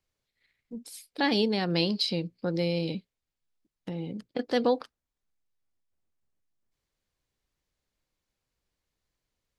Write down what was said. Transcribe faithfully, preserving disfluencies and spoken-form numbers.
Distrair, né, a mente, poder. É, é até bom.